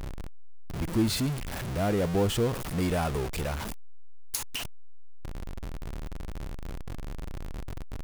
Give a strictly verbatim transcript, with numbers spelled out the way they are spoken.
Thikũ ici ndarĩa mboco nĩ irathũkĩra.